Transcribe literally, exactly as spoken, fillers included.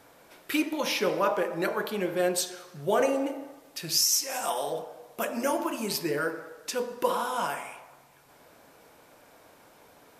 People show up at networking events wanting to sell, but nobody is there to buy.